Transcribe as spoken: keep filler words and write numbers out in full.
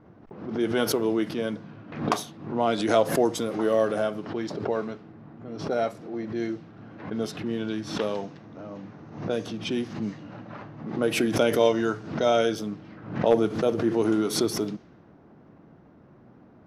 with the events over the weekend just reminds you how fortunate we are to have the police department and the staff that we do in this community. So um, thank you, Chief, and make sure you thank all of your guys and all the other people who assisted